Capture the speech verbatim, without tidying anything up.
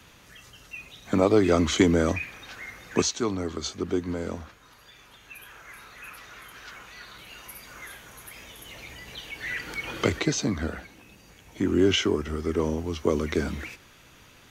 Another young female was still nervous of the big male. By kissing her, he reassured her that all was well again.